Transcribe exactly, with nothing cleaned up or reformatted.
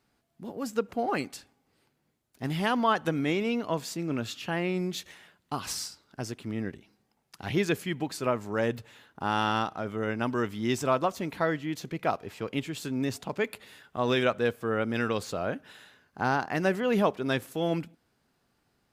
What was the point? And how might the meaning of singleness change us as a community? Uh, here's a few books that I've read uh, over a number of years that I'd love to encourage you to pick up. If you're interested in this topic, I'll leave it up there for a minute or so. Uh, and they've really helped, and they've formed